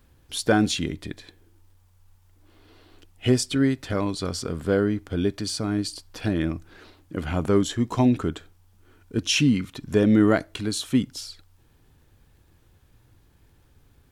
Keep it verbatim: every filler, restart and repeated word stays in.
substantiated. History tells us a very politicized tale of how those who conquered achieved their miraculous feats.